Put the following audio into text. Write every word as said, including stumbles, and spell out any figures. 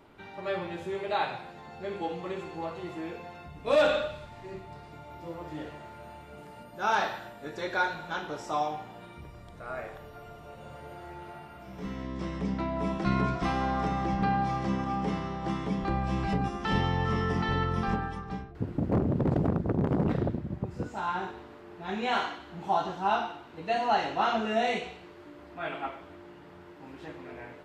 ทำไมผมจะซื้อไม่ได้เงินผมบริสุทธิ์พอที่จะซื้อเฮ้ยโทษทีได้เดี๋ยวเจอกันงานเปิดซองได้คุณสื่อสารงานเนี้ยผมขอเถอะครับอยากได้เท่าไหร่ว่ามาเลยไม่หรอกครับผมไม่ใช่คนนั้น